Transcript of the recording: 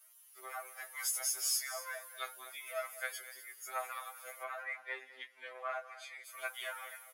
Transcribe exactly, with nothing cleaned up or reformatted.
Durante questa sessione, la Goodyear fece utilizzare la Ferrari degli pneumatici Fladiani.